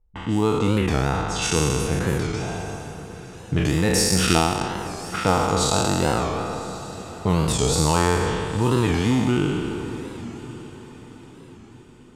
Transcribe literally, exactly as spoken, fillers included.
Ur-Dinas Stunden verhüllt. Mit dem letzten Schlag starb das alte Jahr und das neue wurde mit Jubel